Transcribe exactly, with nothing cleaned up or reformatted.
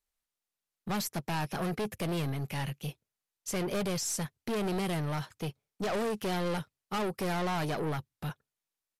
Vastapäätä on pitkä niemenkärki. Sen edessä pieni merenlahti ja oikealla aukeaa laaja ulappa.